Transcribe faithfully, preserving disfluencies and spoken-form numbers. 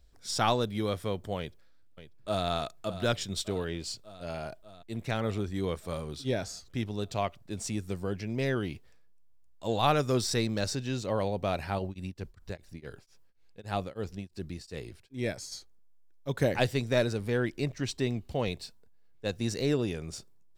solid U F O point. Uh, abduction stories, uh, encounters with U F Os. Yes. People that talk and see the Virgin Mary. A lot of those same messages are all about how we need to protect the earth and how the earth needs to be saved. Yes. Okay. I think that is a very interesting point that these aliens